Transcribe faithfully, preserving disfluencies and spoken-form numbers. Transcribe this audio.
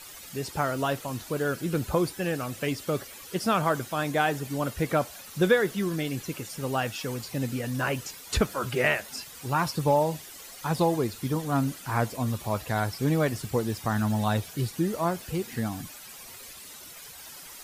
This Pirate Life on Twitter. We've been posting it on Facebook. It's not hard to find, guys. If you want to pick up the very few remaining tickets to the live show, it's going to be a night to forget. Last of all, as always, we don't run ads on the podcast. The only way to support This Paranormal Life is through our Patreon.